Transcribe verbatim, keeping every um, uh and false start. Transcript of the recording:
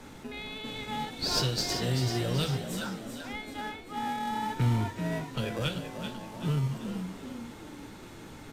Since today's the eleventh. Mm. Wait, what? Mm.